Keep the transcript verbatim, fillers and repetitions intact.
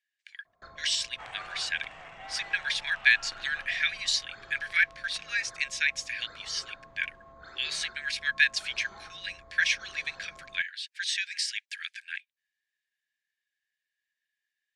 Your sleep number setting. Sleep Number smart beds learn how you sleep and provide personalized insights to help you sleep better. All Sleep Number smart beds feature cooling, pressure-relieving comfort layers for soothing sleep throughout the night.